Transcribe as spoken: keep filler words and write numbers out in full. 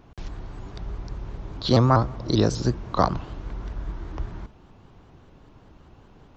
Тема языка